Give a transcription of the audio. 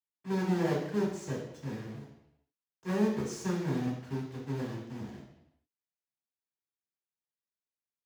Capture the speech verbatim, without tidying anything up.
若略各實體，這個生命佢獨立嘅。